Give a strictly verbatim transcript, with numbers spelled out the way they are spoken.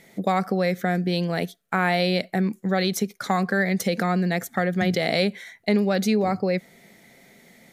walk away from being like, I am ready to conquer and take on the next part of my day? And what do you walk away from?